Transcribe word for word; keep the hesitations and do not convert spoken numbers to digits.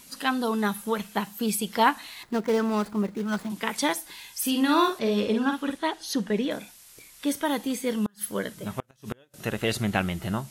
buscando una fuerza física, no queremos convertirnos en cachas, sino eh, en una fuerza superior. ¿Qué es para ti ser más fuerte? Una fuerza superior te refieres mentalmente, ¿no?